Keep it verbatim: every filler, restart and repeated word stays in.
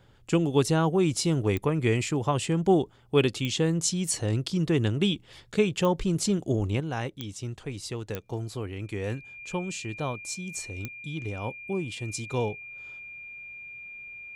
中国国家卫健委官员十五号宣布，为了提升基层应对能力，可以招聘近五年来已经退休的工作人员，充实到基层医疗卫生机构。